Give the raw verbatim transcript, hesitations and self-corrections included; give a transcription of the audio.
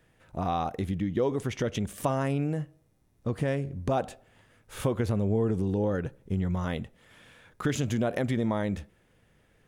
Uh, if you do yoga for stretching, fine, okay? But focus on the word of the Lord in your mind. Christians do not empty their mind